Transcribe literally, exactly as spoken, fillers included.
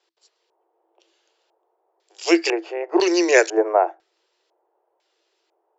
выключи игру немедленно